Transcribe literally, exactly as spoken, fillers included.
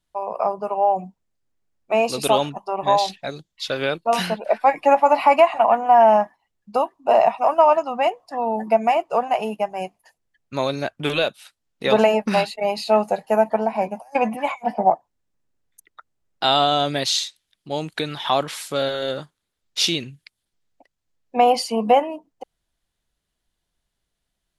او أو درغام. ماشي صح، نضرغم، درغام. ماشي حلو شغال. شاطر. ف- كده فاضل حاجة، احنا قلنا دب، احنا قلنا ولد وبنت، وجماد قلنا ايه؟ جماد. ما قلنا دولاب. يلا. دولاب. ماشي ماشي شاطر كده كل حاجة. طيب اديني حاجة بقى. آه ماشي. ممكن حرف آه شين. ماشي. بنت.